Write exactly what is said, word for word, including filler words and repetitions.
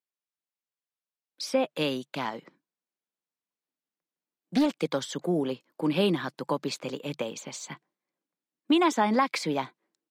Se ei käy. Vilttitossu kuuli, kun Heinähattu kopisteli eteisessä. Minä sain läksyjä,